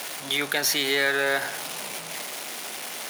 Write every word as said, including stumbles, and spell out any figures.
You can see here uh,